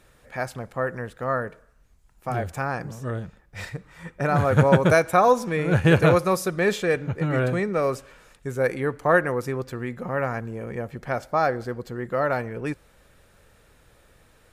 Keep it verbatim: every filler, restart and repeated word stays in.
passed my partner's guard five yeah. times. Right. And I'm like, well, what that tells me yeah. there was no submission in right. between those, is that your partner was able to re-guard on you. You know, if you pass five, he was able to re-guard on you at least.